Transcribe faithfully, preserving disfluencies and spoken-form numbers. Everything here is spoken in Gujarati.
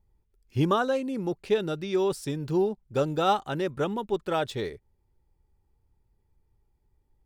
હિમાલયની મુખ્ય નદીઓ સિંધુ, ગંગા અને બ્રહ્મપુત્રા છે.